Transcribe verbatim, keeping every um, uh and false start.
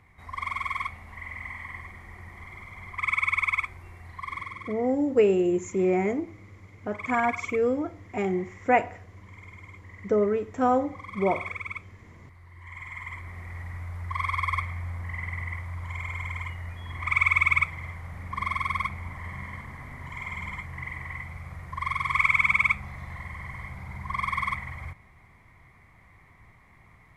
无尾贤 attach and flag Dorito walk.